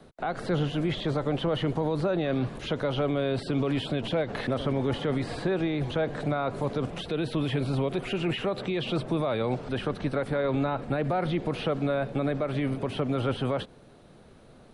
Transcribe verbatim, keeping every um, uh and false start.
Akcja rzeczywiście zakończyła się powodzeniem. Przekażemy symboliczny czek naszemu gościowi z Syrii. Czek na kwotę czterysta tysięcy złotych, przy czym środki jeszcze spływają. Te środki trafiają na najbardziej potrzebne, na najbardziej potrzebne rzeczy właśnie.